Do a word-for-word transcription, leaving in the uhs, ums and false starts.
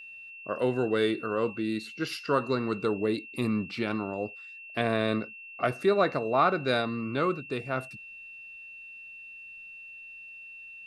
are overweight or obese, just struggling with their weight in general. And I feel like a lot of them know that they have to